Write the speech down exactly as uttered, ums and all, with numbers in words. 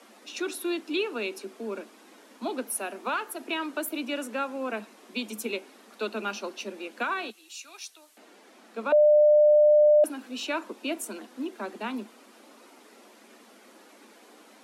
Чур суетливые эти куры. Могут сорваться прямо посреди разговора. Видите ли, кто-то нашел червяка или еще что. Говорят, о разных вещах у Петсона никогда не